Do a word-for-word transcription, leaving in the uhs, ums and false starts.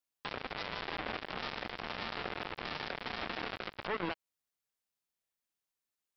Con la